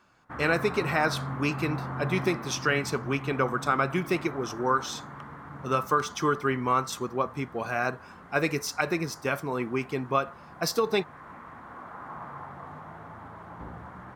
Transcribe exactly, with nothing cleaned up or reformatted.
And I think it has weakened. I do think the strains have weakened over time. I do think it was worse the first two or three months with what people had. I think it's I think it's definitely weakened, but I still think